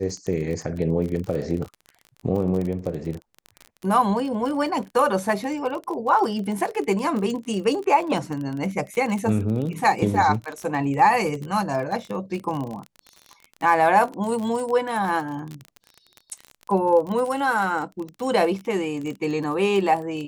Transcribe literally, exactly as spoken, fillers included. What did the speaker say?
este es alguien muy bien parecido, muy, muy bien parecido. No, muy, muy buen actor. O sea, yo digo, loco, wow, y pensar que tenían veinte veinte años, ¿entendés? Se hacían esas, Ujú, esa, sí, sí, esas sí. personalidades, ¿no? La verdad, yo estoy como. Ah, la verdad, muy, muy buena, como muy buena cultura, ¿viste? De, de telenovelas, de,